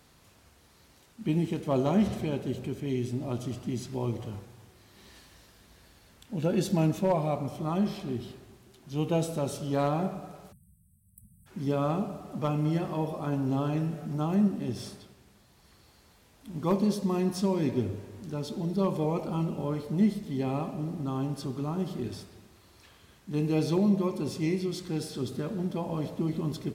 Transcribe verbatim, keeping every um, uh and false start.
Bin ich etwa leichtfertig gewesen, als ich dies wollte? Oder ist mein Vorhaben fleischlich, sodass das Ja, Ja bei mir auch ein Nein, Nein ist? Gott ist mein Zeuge, dass unser Wort an euch nicht Ja und Nein zugleich ist. Denn der Sohn Gottes, Jesus Christus, der unter euch durch uns